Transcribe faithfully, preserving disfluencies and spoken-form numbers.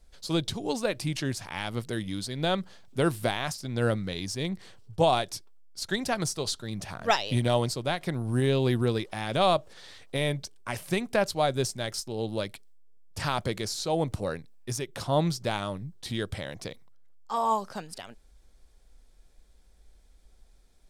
So the tools that teachers have, if they're using them, they're vast and they're amazing, but screen time is still screen time, right? You know, and so that can really, really add up. And I think that's why this next little like topic is so important, is it comes down to your parenting. All comes down.